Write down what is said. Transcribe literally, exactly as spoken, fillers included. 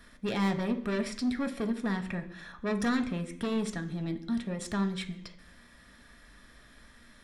The Abbé burst into a fit of laughter, while Dantes gazed on him in utter astonishment.